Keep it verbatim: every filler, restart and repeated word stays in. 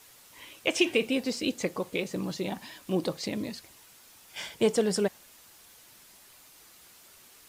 Ja sitten tietysti itse kokee semmoisia muutoksia myöskin. Niin, että se oli sulle